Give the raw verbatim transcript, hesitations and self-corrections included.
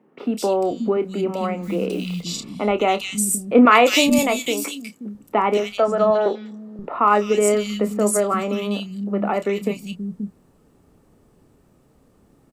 people would be more engaged. And I guess, in my opinion, I think that is the little positive, the silver lining with everything.